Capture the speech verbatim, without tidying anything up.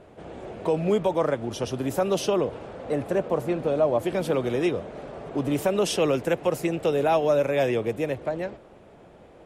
con muy pocos recursos, utilizando solo el tres por ciento del agua. Fíjense lo que le digo. Utilizando solo el tres por ciento del agua de regadío que tiene España,